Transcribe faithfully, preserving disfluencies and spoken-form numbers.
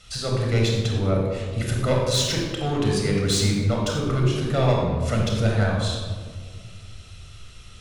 his obligation to work, he forgot the strict orders he had received not to approach the garden in front of the house.